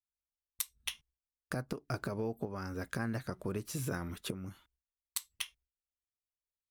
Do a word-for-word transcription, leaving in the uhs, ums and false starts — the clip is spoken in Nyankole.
Kato akabaho kubanza kandi akakora ekizaamu kimwe.